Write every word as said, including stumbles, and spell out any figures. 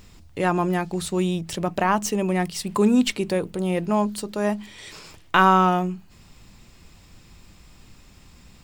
já mám nějakou svoji třeba práci nebo nějaký svý koníčky, to je úplně jedno, co to je. A